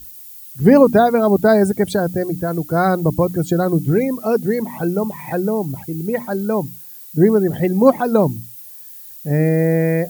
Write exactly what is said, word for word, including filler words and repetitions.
גבירותיי ורבותיי, איזה כיף שאתם איתנו כאן בפודקאסט שלנו Dream a Dream, חלום חלום, חלמי חלום, Dream a Dream, חלמו חלום. Uh,